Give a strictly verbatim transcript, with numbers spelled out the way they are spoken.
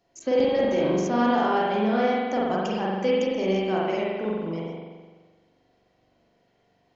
ސްފެރިންނަށް ދެ އުސާރަ އާ ރިނާޔަތްތައް ވަކި ހައްދެއްގެ ތެރޭގައި ބެހެއްޓުން ހުމެނެ